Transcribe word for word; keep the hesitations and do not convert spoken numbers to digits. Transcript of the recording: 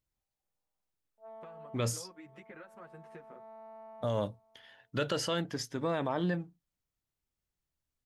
فاهمك، اللي هو بس. بيديك الرسمة عشان انت تفهم. اه. داتا ساينتست بقى يا معلم،